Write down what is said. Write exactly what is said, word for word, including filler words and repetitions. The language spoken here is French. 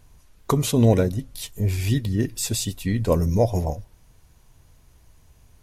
Comme son nom l'indique, Villiers se situe dans le Morvan.